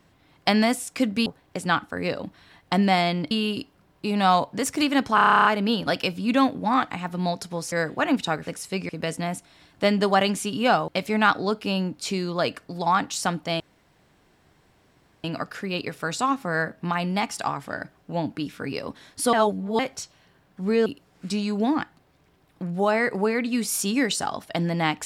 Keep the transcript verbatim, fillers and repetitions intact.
And this could be, is not for you. And then, you know, this could even apply to me. Like, if you don't want, I have a multiple wedding photography, six figure business, then the wedding C E O. If you're not looking to like launch something or create your first offer, my next offer won't be for you. So what really do you want? Where, where do you see yourself in the next